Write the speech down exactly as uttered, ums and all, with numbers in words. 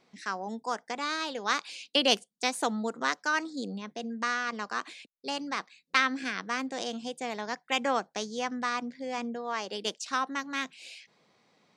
เขาวงกตก็ได้หรือว่าเด็กๆจะสมมุติว่าก้อนหินเนี่ยเป็นบ้านแล้วก็เล่นแบบตามหาบ้านตัวเองให้เจอแล้วก็กระโดดไปเยี่ยมบ้านเพื่อนด้วยเด็กๆชอบมากๆ